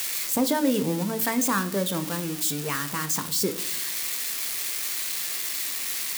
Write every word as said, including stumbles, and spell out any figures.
在这里我们会分享各种关于职涯大小事。